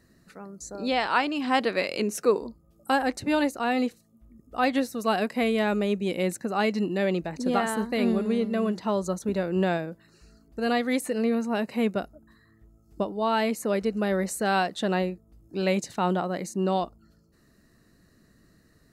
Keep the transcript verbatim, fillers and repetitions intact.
from. So yeah, I only heard of it in school. I, I, to be honest, I only, I just was like, okay, yeah, maybe it is, because I didn't know any better. Yeah. That's the thing. Mm. When we, no one tells us, we don't know. But then I recently was like, okay, but, but why? So I did my research, and I later found out that it's not